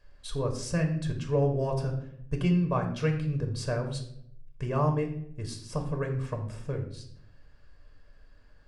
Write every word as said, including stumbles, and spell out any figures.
who are sent to draw water begin by drinking themselves, the army is suffering from thirst.